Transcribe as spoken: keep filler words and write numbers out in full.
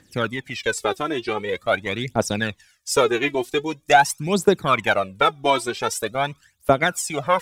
اتحادیه پیشکسوتان جامعه کارگری حسن صادقی گفته بود دستمزد کارگران و بازنشستگان فقط سی و هفت